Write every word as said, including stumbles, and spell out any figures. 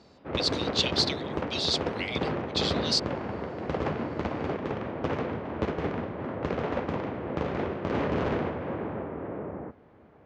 It's called Jumpstart Your Business Brain, which is a list.